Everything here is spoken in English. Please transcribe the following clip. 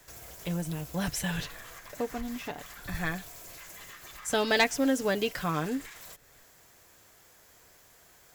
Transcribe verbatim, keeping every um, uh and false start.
It was not a full episode. Open and shut. Uh-huh. So my next one is Wendy Kahn.